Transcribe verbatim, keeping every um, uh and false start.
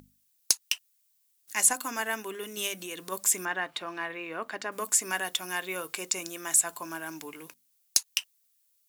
Asako marambulu ni e dier boksi maratong' ariyo kata boksi maratong' ariyo oket e nyim asako marambulu.